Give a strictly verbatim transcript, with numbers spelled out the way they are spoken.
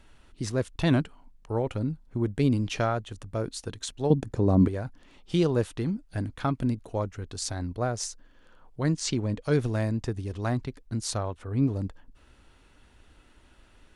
His lieutenant, Broughton, who had been in charge of the boats that explored the Columbia, here left him and accompanied Quadra to San Blas, whence he went overland to the Atlantic and sailed for England.